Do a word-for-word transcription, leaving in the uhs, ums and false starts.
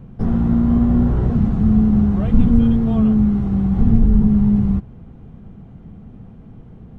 Braking through the corner.